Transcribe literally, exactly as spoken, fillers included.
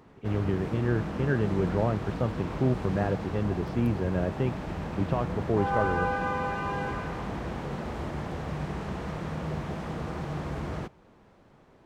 and you'll get entered, entered into a drawing for something cool for Matt at the end of the season. And I think we talked before we started with